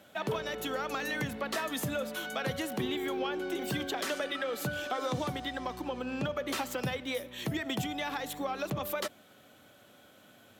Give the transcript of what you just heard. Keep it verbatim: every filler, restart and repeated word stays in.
Upon I to rap my lyrics, but that was lost. But I just believe in one thing, future nobody knows. I will hold me in my nobody has an idea. We are me junior high school, I lost my father.